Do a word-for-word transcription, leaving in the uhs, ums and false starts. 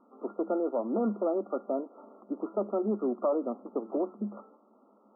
Pour cet un livre, même pour l'année prochaine, il vous souhaite un livre où vous parlez d'un futur gros titre,